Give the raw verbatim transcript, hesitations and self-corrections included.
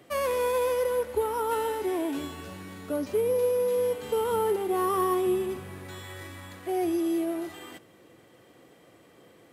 Il cuore così volerai e io